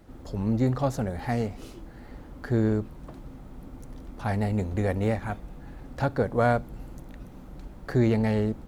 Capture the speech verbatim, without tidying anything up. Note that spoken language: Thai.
ผมยื่นข้อเสนอให้คือภายในหนึ่งเดือนนี้ครับถ้าเกิดว่าคือยังไง